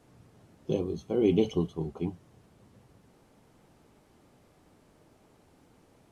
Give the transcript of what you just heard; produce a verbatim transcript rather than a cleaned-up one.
There was very little talking.